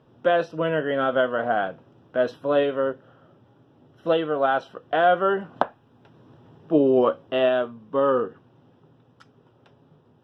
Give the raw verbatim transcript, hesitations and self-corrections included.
Best wintergreen I've ever had. Best flavor. Flavor lasts forever. Forever.